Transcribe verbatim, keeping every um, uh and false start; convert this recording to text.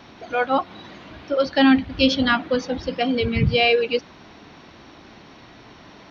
Upload हो तो उसका नोटिफिकेशन आपको सबसे पहले मिल जाए। वीडियो